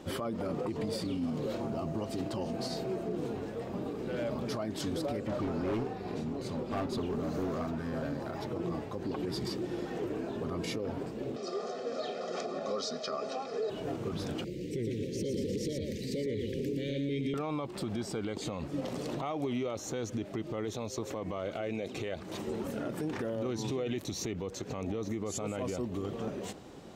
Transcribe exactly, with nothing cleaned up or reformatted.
The fact that A P C have brought in talks, um, trying to scare people away in some parts of Ododo and uh, a couple of places, but I'm sure God is in charge. God is in charge. Okay. So, so, sorry. Um, in the run up to this election, how will you assess the preparation so far by I N E C here? I think um, though it's too early to say, but you can just give us so an far idea. So good.